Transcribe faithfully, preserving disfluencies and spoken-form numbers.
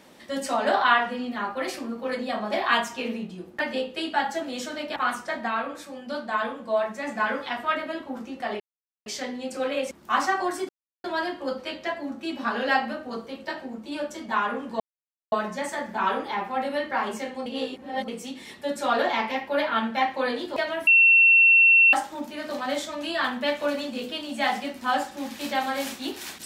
তো চলো আর দেরি না করে শুরু করে দিই আমাদের আজকের ভিডিও। দেখতেই পাচ্ছ মিশো থেকে পাঁচটা দারুণ সুন্দর, দারুণ গর্জাস, দারুণ অ্যাফোর্ডেবল কুর্তির কালেকশন নিয়ে চলে এসেছি। আশা করছি তোমাদের প্রত্যেকটা কুর্তি ভালো লাগবে। প্রত্যেকটা কুর্তি হচ্ছে দারুণ গর্জাস আর দারুণ অ্যাফোর্ডেবল প্রাইসের মধ্যে দেখছি। তো চলো এক এক করে আনপ্যাক করে নিই। আমার ফার্স্ট কুর্তিটা তোমাদের সঙ্গেই আনপ্যাক করে নিই, দেখে নিই যে আজকে ফার্স্ট কুর্তিটা আমাদের কি।